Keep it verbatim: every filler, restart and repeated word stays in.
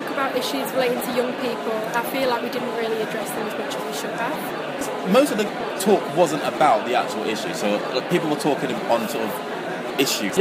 About issues relating to young people, I feel like we didn't really address them as much as we should have. Most of the talk wasn't about the actual issue, so people were talking on sort of issues.